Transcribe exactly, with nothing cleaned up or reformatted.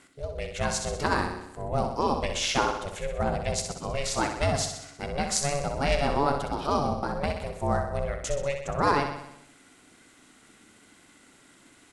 You'll be just in time, for we'll all be shocked if you run against the police like this, and next thing to lay them onto the hull by making for it when you're too weak to ride.